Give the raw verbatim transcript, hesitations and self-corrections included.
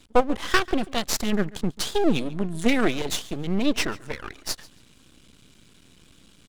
What would happen if that standard continued would vary as human nature varies.